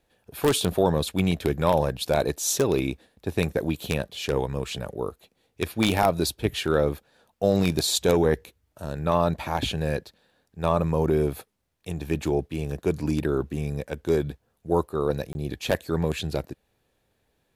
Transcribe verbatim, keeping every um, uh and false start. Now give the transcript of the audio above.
First and foremost, we need to acknowledge that it's silly to think that we can't show emotion at work. If we have this picture of only the stoic, uh, non-passionate, non-emotive individual being a good leader, being a good worker, and that you need to check your emotions at the